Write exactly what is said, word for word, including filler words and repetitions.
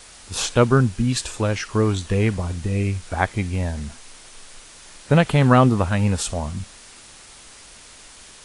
The stubborn beast flesh grows day by day back again. Then I came round to the hyena swan.